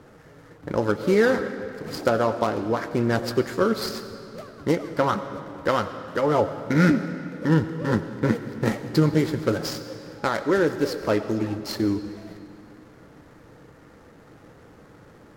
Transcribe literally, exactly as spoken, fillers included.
And over here, we'll start out by whacking that switch first. Yeah, come on, come on, go, go. Mm, mm, mm, mm. Too impatient for this. Alright, where does this pipe lead to?